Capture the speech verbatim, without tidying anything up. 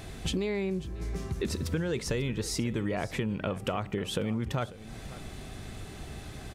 engineering. It's, it's been really exciting to see the reaction of doctors. So, I mean, we've talked